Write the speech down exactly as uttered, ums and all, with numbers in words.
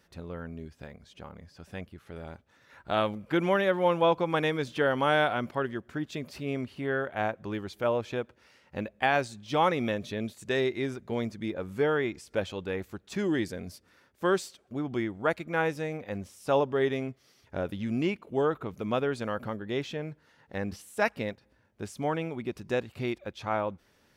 to learn new things, Johnny. So thank you for that. Um, good morning, everyone. Welcome. My name is Jeremiah. I'm part of your preaching team here at Believers Fellowship. And as Johnny mentioned, today is going to be a very special day for two reasons. First, we will be recognizing and celebrating uh, the unique work of the mothers in our congregation. And second, this morning we get to dedicate a child